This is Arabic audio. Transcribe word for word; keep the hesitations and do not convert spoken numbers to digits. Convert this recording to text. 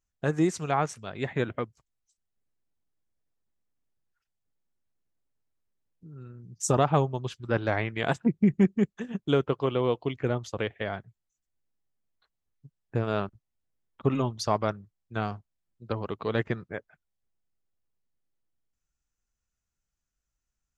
هذه اسم العاصمة، يحيى الحب. مم، صراحة هم مش مدلعين يعني. لو تقول لو أقول كلام صريح يعني. تمام. كلهم صعبان. نعم. دورك ولكن.